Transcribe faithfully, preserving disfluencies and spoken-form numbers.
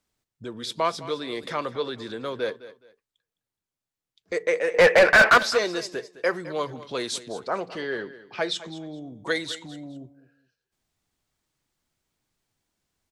the responsibility and accountability to know that. And, and, and I'm saying this to everyone who plays sports. I don't care, high school, grade school.